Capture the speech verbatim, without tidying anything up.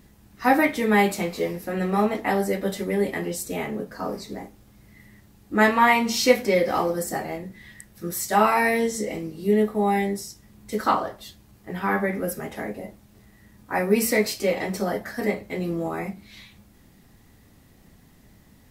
Harvard drew my attention from the moment I was able to really understand what college meant. My mind shifted all of a sudden from stars and unicorns to college, and Harvard was my target. I researched it until I couldn't anymore,